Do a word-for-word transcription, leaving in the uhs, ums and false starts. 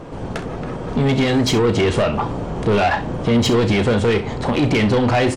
因为今天是期货结算嘛，对不对？今天期货结算，所以从一点钟开始